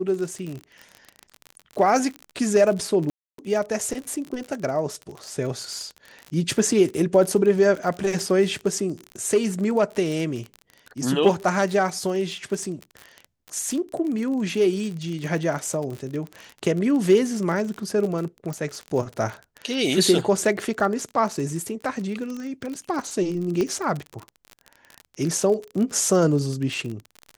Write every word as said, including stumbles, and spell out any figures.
assim, quase que zero absoluto e até cento e cinquenta graus, pô, Celsius. E, tipo assim, ele pode sobreviver a pressões, tipo assim, seis mil A T M e suportar no. radiações, tipo assim, cinco mil G I de, de radiação, entendeu? Que é mil vezes mais do que o ser humano consegue suportar. Que isso? Assim, ele consegue ficar no espaço. Existem tardígrados aí pelo espaço aí, ninguém sabe, pô. Eles são insanos, os bichinhos.